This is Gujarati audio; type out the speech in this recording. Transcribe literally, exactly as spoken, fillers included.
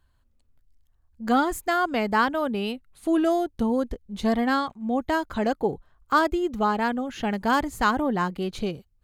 ઘાસના મેદાનોને ફૂલો, ધોધ, ઝરણાં, મોટા ખડકો આદિ દ્વારાનો શણગાર સારો લાગે છે.